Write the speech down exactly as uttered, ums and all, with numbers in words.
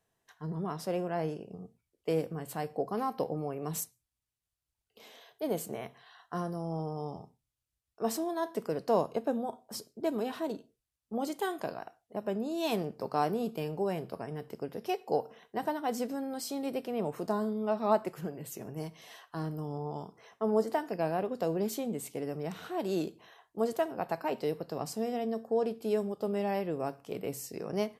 あのまあそれぐらいで、まあ、最高かなと思います。でですね、あのーまあ、そうなってくるとやっぱりもでもやはり文字単価がやっぱりにえんとか にてんごえんとかになってくると結構なかなか自分の心理的にも負担がかかってくるんですよね。あのーまあ、文字単価が上がることは嬉しいんですけれども、やはり文字単価が高いということはそれなりのクオリティを求められるわけですよね。